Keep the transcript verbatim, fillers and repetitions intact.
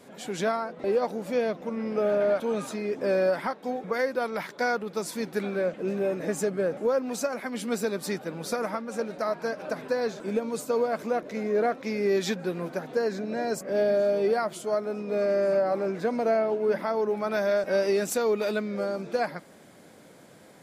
شجاع يأخذ فيها كل تونسي حقه بعيد عن الحقاد وتصفية الحسابات. والمصالحة مش مسألة بسيطة، المصالحة مسألة تحتاج إلى مستوى أخلاقي راقي جدا، وتحتاج الناس يعفسوا على على الجمرة ويحاولوا معناها ينسوا الألم متاعهم.